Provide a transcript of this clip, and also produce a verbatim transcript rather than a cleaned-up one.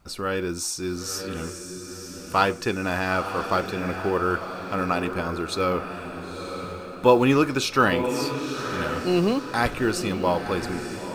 That's right, is, is you know, five ten and a half or five ten and a quarter, one hundred ninety pounds or so. But when you look at the strengths, you know, mm-hmm. accuracy and ball placement,